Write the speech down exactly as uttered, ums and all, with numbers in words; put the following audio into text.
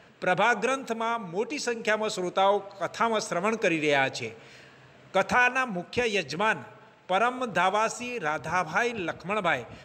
પ્રભા ગ્રંથમાં મોટી સંખ્યામાં શ્રોતાઓ કથામાં શ્રવણ કરી રહ્યા છે. કથાના મુખ્ય યજમાન પરમ ધાવાસી રાધાભાઈ લક્ષ્મણભાઈ